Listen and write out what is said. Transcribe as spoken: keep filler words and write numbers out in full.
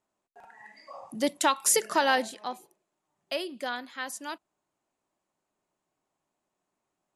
The toxicology of a gun has not